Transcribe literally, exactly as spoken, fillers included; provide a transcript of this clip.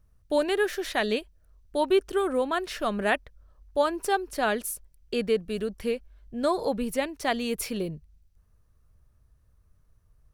পনেরোশো সালে পবিত্র রোমান সম্রাট পঞ্চাম চার্লস এদের বিরুদ্ধে নৌঅভিযান চালিয়েছিলেন।